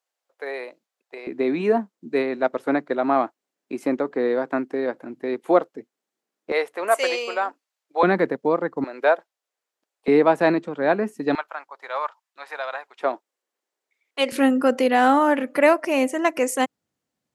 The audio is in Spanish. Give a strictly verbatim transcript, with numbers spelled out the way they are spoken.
de, de- de vida de la persona que él amaba. Y siento que es bastante, bastante fuerte. Este, una Sí. película buena que te puedo recomendar, que es basada en hechos reales, se llama El francotirador. No sé si la habrás escuchado. El francotirador, creo que esa es la que está